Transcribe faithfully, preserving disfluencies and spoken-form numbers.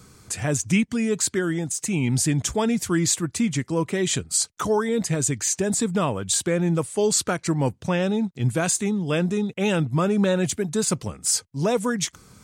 has deeply experienced teams in twenty-three strategic locations. Corient has extensive knowledge spanning the full spectrum of planning, investing, lending, and money management disciplines. Leverage